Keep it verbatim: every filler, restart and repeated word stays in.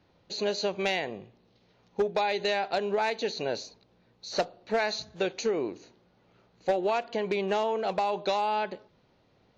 righteousness of men, who by their unrighteousness suppress the truth. For what can be known about God